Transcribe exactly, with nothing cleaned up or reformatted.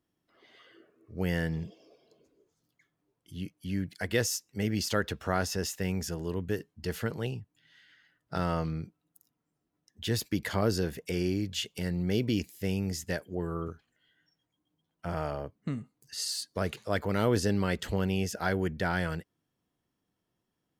when you, you, I guess maybe start to process things a little bit differently, um, just because of age and maybe things that were, uh, hmm. like, like when I was in my twenties, I would die on